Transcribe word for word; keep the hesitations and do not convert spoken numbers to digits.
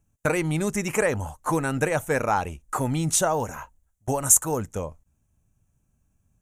Tre minuti di Cremo con Andrea Ferrari. Comincia ora. Buon ascolto.